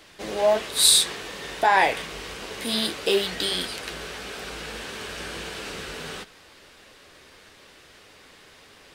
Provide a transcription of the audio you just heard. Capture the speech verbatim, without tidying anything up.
What's pad? P A D.